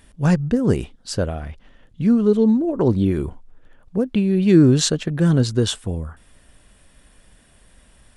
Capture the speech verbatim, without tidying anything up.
"Why, Billy," said I, "you little mortal, you! What do you use such a gun as this for?"